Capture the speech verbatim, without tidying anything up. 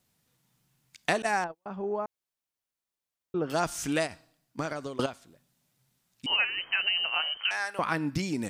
ألا وهو الغفلة، مرض الغفلة عن دينه.